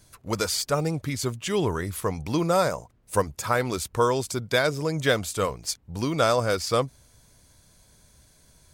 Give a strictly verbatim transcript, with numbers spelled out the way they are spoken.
with a stunning piece of jewelry from Blue Nile. From timeless pearls to dazzling gemstones, Blue Nile has some